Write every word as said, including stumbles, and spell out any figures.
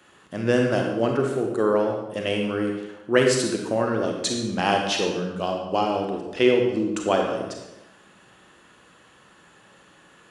And then that wonderful girl and Amory raced to the corner like two mad children gone wild with pale blue twilight.